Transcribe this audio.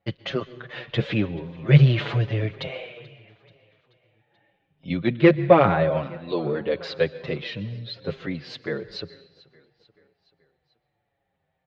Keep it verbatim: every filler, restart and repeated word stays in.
it took to feel ready for their day. You could get by on lowered expectations, the free spirits